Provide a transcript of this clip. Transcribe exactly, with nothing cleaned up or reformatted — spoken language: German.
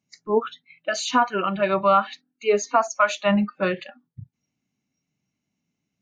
Bucht das Shuttle untergebracht, die es fast vollständig füllte.